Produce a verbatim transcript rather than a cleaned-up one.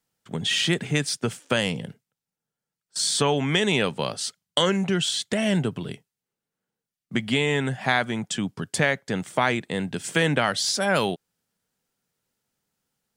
when shit hits the fan, so many of us, understandably, begin having to protect and fight and defend ourselves.